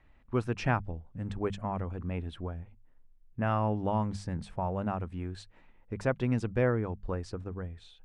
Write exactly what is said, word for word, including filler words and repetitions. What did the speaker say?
It was the chapel into which Otto had made his way, now long since fallen out of use, excepting as a burial place of the race.